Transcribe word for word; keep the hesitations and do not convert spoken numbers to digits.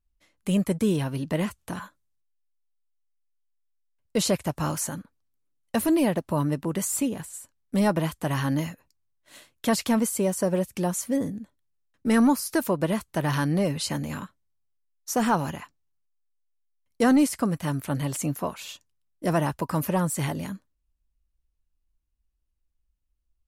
Det är inte det jag vill berätta. Ursäkta pausen. Jag funderade på om vi borde ses, men jag berättar det här nu. Kanske kan vi ses över ett glas vin. Men jag måste få berätta det här nu, känner jag. Så här var det. Jag har nyss kommit hem från Helsingfors. Jag var där på konferens i helgen.